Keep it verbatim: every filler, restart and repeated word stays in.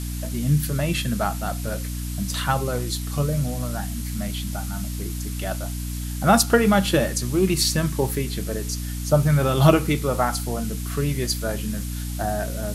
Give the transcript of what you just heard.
the information about that book, and Tableau's pulling all of that information dynamically together. And that's pretty much it. It's a really simple feature, but it's something that a lot of people have asked for in the previous version of uh, uh,